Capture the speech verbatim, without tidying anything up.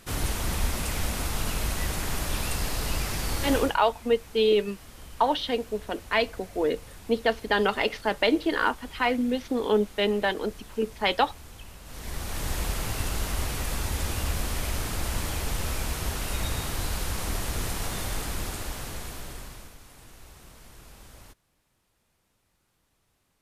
Und auch mit dem Ausschenken von Alkohol. Nicht, dass wir dann noch extra Bändchen verteilen müssen und wenn dann uns die Polizei doch